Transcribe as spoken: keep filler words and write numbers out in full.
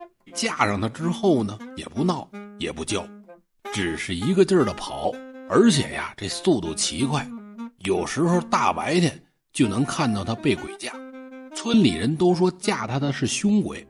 架上他之后呢，也不闹也不叫，只是一个劲儿的跑，而且呀，这速度奇快，有时候大白天就能看到他背鬼架。村里人都说架他的是凶鬼，